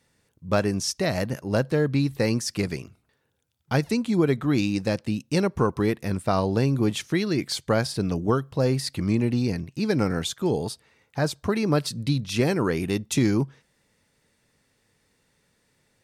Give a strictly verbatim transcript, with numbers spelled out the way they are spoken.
but instead let there be thanksgiving. I think you would agree that the inappropriate and foul language freely expressed in the workplace, community, and even in our schools has pretty much degenerated to